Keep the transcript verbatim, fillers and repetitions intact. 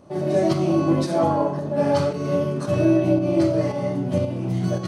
They would talk about it, including you and me.